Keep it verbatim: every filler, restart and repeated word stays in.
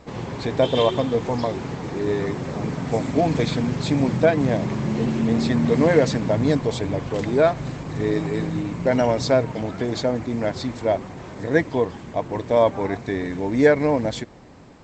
Se está trabajando de forma eh, conjunta y simultánea en, en ciento nueve asentamientos en la actualidad. El, el Plan Avanzar, como ustedes saben, tiene una cifra récord aportada por este gobierno nacional.